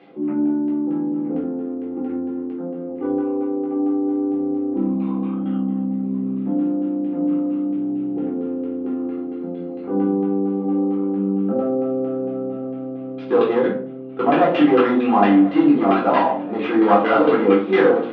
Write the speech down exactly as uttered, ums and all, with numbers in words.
Still here? There might actually be a reason why you didn't yawn at all. Make sure you watch our other video here.